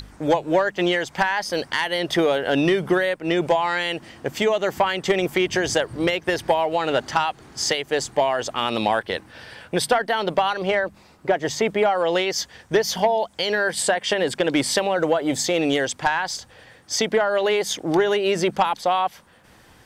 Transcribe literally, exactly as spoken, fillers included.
what worked in years past and add into a, a new grip, new bar end, a few other fine-tuning features that make this bar one of the top safest bars on the market. I'm going to start down the bottom here. You've got your C P R release. This whole inner section is going to be similar to what you've seen in years past. C P R release, really easy, pops off.